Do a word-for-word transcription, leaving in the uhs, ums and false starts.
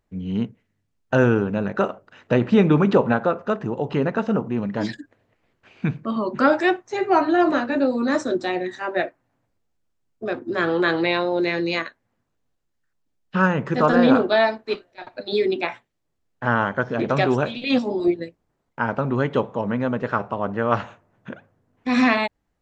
อย่างนี้เออนั่นแหละก็แต่พี่ยังดูไม่จบนะก็ก็ถือว่าโอเคนะก็สนุกดีเหมือนกัน โอ้โหก็ก็ที่บอลเล่ามาก็ดูน่าสนใจนะคะแบบแบบหนังหนังแนวแนวเนี้ยใช่คือแต่ตอนนี้หนูตอนแรกอ่ะกำลังติดกับอันนี้อยู่นี่กะอ่าก็คืออาจติดกับจะต้องดูให้ซีรีส์ของหนูอยู่เลยอ่าต้องดูให้จบก่อนไม่งั้นมันจะขาดตอนใช่ป่ะ ใช่